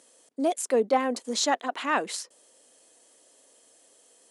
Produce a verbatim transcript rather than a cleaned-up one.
Let's go down to the shut-up house.